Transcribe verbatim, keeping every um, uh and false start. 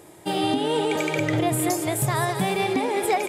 प्रसन्न सागर नजर